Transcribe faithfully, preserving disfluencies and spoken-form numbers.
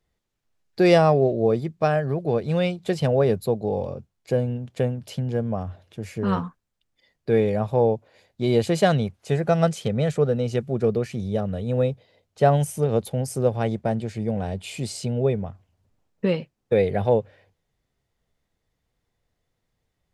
对呀，我我一般如果因为之前我也做过针针清针嘛，就是啊，对，然后也也是像你其实刚刚前面说的那些步骤都是一样的，因为姜丝和葱丝的话，一般就是用来去腥味嘛。对。对，然后